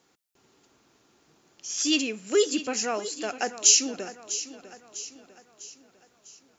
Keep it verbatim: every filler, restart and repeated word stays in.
сири выйди пожалуйста от чуда